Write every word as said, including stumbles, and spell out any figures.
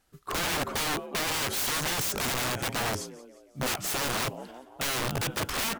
quote-unquote order of service, although I think it was not formal. Um, but the prayer